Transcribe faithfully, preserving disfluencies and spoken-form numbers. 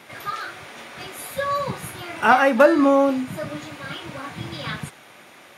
Mom, I'm so scared of Ah, ay, Balmon. So would you mind walking me outside?